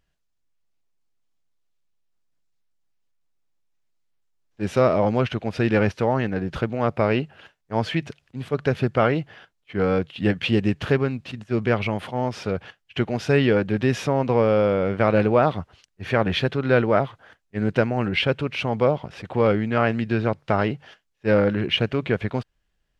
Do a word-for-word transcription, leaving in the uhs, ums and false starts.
C'est ça. Alors moi, je te conseille les restaurants, il y en a des très bons à Paris. Et ensuite, une fois que tu as fait Paris, tu, euh, tu- y a, puis il y a des très bonnes petites auberges en France. Euh, Je te conseille euh, de descendre euh, vers la Loire et faire les châteaux de la Loire, et notamment le château de Chambord. C'est quoi, une heure et demie, deux heures de Paris. C'est euh, le château qui a fait construire.